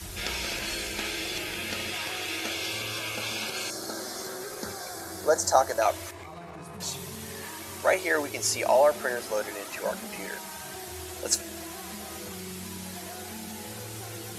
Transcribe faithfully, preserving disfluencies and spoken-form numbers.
Let's talk about printers. Right here we can see all our printers loaded into our computer. Let's